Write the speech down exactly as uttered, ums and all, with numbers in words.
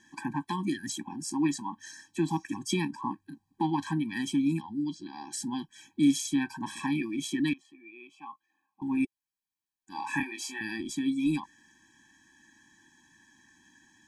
可能他当地人喜欢吃，为什么？就是说比较健康，包括它里面一些营养物质啊，什么一些可能含有一些类似于像维啊，还有一些一些营养。